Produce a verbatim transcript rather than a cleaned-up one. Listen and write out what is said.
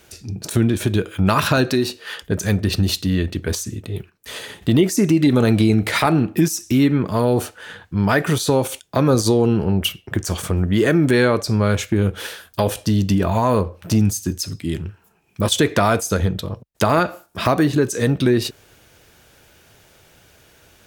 Für, für die, nachhaltig letztendlich nicht die, die beste Idee. Die nächste Idee, die man dann gehen kann, ist eben auf Microsoft, Amazon und gibt es auch von VMware zum Beispiel, auf die D R-Dienste zu gehen. Was steckt da jetzt dahinter? Da habe ich letztendlich